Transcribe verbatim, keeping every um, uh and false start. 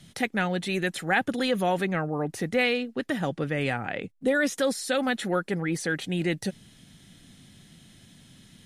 technology that's rapidly evolving our world today with the help of A I. There is still so much work and research needed to